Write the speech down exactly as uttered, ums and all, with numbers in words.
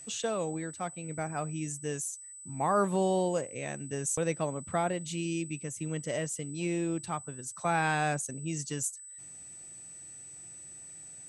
show, we were talking about how he's this Marvel and this, what do they call him, a prodigy, because he went to S N U, top of his class, and he's just